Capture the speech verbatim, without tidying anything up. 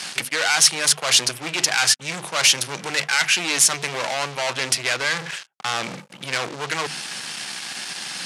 if you're asking us questions, if we get to ask you questions, when, when it actually is something we're all involved in together, um, you know, we're going to